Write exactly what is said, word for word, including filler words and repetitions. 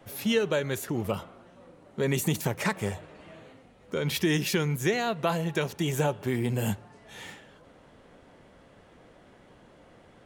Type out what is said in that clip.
Vier bei Miss Hoover. Wenn ich's nicht verkacke, dann stehe ich schon sehr bald auf dieser Bühne.